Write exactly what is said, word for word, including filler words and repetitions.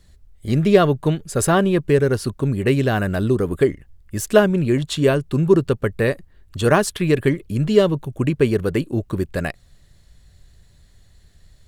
இந்தியாவுக்கும் சசானியப் பேரரசுக்கும் இடையிலான நல்லுறவுகள் இஸ்லாமின் எழுச்சியால் துன்புறுத்தப்பட்ட ஜொராஸ்ட்ரியர்கள் இந்தியாவுக்கு குடிபெயர்வதை ஊக்குவித்தன.